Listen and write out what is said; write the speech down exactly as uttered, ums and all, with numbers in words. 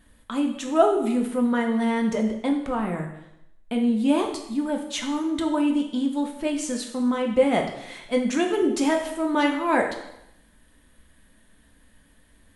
I drove you from my land and empire, and yet you have charmed away the evil faces from my bed and driven death from my heart.